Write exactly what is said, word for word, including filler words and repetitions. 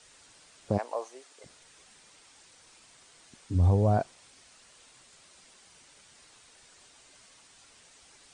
فاهم قصدي؟ ما هو